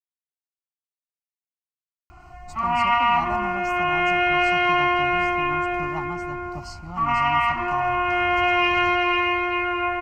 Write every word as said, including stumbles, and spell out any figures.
Expansió acordada no restarà els acords obligatoris de nous programes d'actuació en la zona afectada.